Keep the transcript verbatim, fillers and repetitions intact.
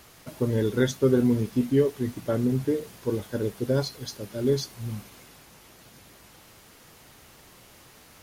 Con el resto del municipio principalmente por las carreteras estatales no.